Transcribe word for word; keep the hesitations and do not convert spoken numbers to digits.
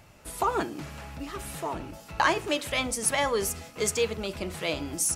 Fun. We have fun. I've made friends as well as, as David making friends.